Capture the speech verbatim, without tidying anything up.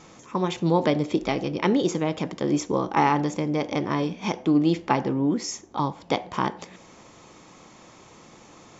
how much more benefit that I getting I mean it's a very capitalist world I understand that and I had to live by the rules of that part